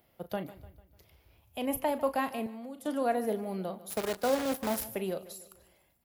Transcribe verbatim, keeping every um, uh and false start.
otoño. En esta época, en muchos lugares del mundo, sobre todo en los más fríos,